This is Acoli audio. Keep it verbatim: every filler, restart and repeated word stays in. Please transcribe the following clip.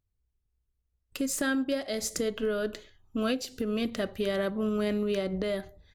ki Zambia Estate Road, ng'wec pi mita pyera abungwen wi adek